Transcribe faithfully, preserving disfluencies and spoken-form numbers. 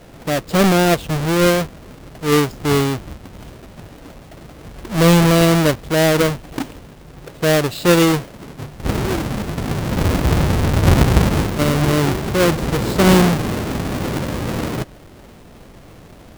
About ten miles from here is the mainland of Florida, Florida City, and then towards the sun